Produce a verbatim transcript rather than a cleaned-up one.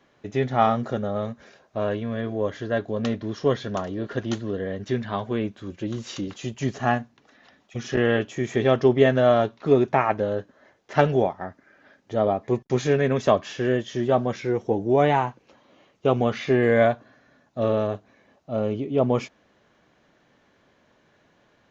也经常可能，呃，因为我是在国内读硕士嘛，一个课题组的人经常会组织一起去聚餐，就是去学校周边的各大的餐馆儿，知道吧？不不是那种小吃，是要么是火锅呀，要么是呃呃，要么是